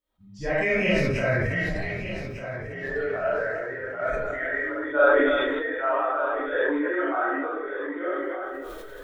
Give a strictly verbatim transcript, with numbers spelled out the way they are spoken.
Ya que